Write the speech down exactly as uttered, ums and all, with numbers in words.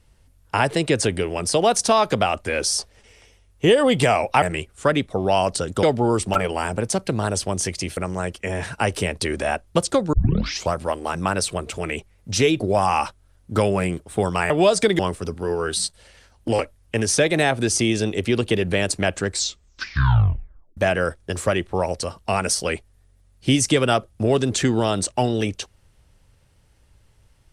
I think it's a good one. So let's talk about this. Here we go. I mean, Freddie Peralta, go Brewers money line, but it's up to minus one sixty. And I'm like, eh, I can't do that. Let's go Brewers five run line, minus one twenty. Jake Waugh going for my, I was going to go for the Brewers. Look, in the second half of the season, if you look at advanced metrics, better than Freddie Peralta, honestly. He's given up more than two runs only